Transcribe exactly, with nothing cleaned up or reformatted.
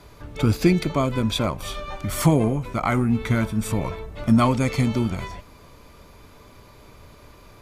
to think about themselves before the Iron Curtain fall. And now they can do that.